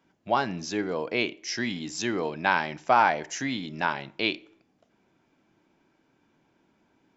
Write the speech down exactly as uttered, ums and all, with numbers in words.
one zero eight three zero nine five three nine eight.